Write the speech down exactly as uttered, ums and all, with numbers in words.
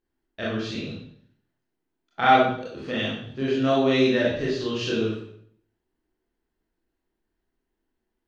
ever seen. I, fam, there's no way that pistol should have